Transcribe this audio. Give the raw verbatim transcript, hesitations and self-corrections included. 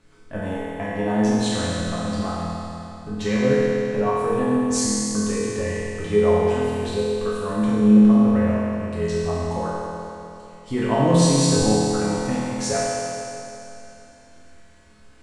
and the agonizing strain on his mind. The jailer had offered him a seat for day to day, but he had always refused it, preferring to lean upon the rail and gaze upon the court. He had almost ceased to hope for anything except